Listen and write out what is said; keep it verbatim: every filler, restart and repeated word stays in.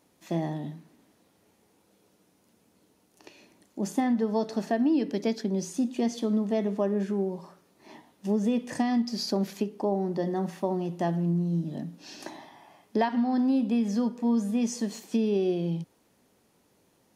Enfin, au sein de votre famille, peut-être une situation nouvelle voit le jour. Vos étreintes sont fécondes, un enfant est à venir. L'harmonie des opposés se fait